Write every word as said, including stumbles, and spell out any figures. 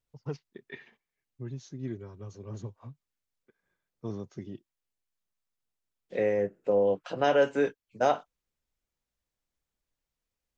マジで。無理すぎるな、謎謎。どうぞ次。えーっと、必ず、な、